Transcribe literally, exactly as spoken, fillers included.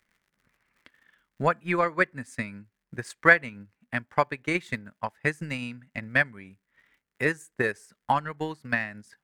What you are witnessing, the spreading and propagation of his name and memory, is this honorable man's